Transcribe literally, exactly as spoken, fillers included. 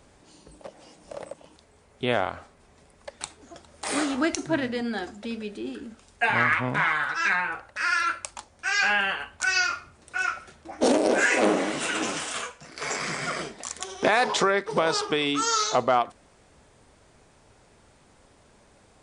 Yeah. We, we could put it in the D V D. Uh-huh. That trick must be about